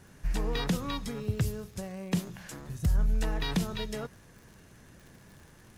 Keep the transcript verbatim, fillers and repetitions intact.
for the real thing, 'cause I'm not coming up.